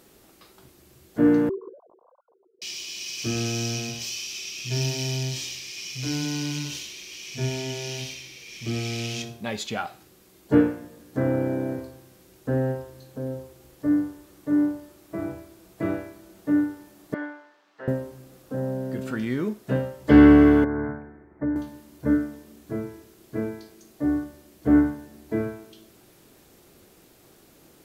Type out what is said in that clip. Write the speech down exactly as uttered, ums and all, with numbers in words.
Nice job. Good for you.